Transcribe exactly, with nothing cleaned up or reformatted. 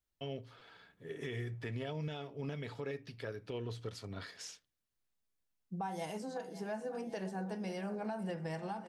No, eh, tenía una, una mejor ética de todos los personajes. Vaya, eso se, se me hace muy interesante, me dieron ganas de verla,